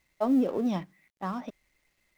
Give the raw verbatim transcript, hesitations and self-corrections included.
Tốn Vũ nha. Đó, thì